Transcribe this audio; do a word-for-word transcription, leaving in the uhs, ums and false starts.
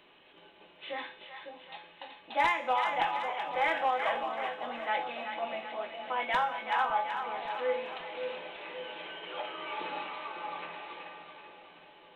Dad bought that. Dad bought that. I mean that game for me for like five dollars now. That's P S three.